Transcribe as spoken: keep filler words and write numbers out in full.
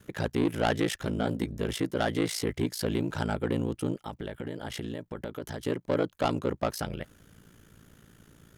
ते खातीर राजेश खन्नान दिग्दर्शीत राजेश सेठीक सलीम खानाकडेन वचून आपल्याकडेन आशिल्ले पटकथाचेर परत काम करपाक सांगलें.